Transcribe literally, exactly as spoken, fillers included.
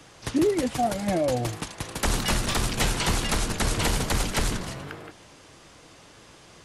Siga essa meu.